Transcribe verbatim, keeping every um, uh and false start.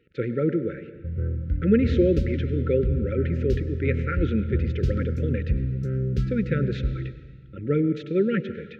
So he rode away, and when he saw the beautiful golden road, he thought it would be a thousand pities to ride upon it. So he turned aside, and rode to the right of it.